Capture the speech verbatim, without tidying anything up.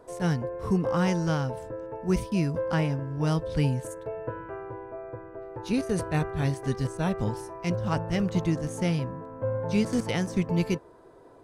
Son, whom I love, with you I am well pleased. Jesus baptized the disciples and taught them to do the same. Jesus answered Nicodemus,